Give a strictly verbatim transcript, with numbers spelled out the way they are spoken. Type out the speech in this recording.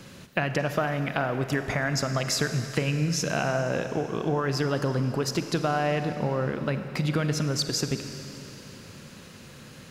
identifying uh, with your parents on like certain things, uh, or, or is there like a linguistic divide, or like could you go into some of the specific